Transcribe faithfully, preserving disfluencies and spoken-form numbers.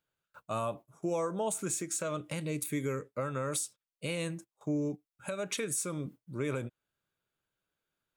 uh, who are mostly six, seven, and eight figure earners and who have achieved some really